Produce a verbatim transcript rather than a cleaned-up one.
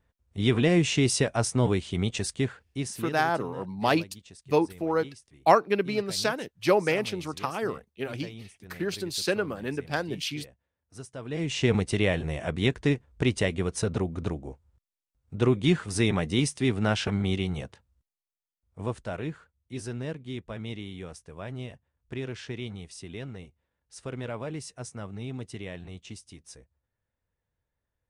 являющиеся основой химических и следовательно aren't going to be in the Senate. Joe Manchin's retiring. You know, he, Kyrsten Sinema, an independent, she's заставляющие материальные объекты притягиваться друг к другу. Других взаимодействий в нашем мире нет. Во-вторых, из энергии по мере ее остывания при расширении Вселенной сформировались основные материальные частицы.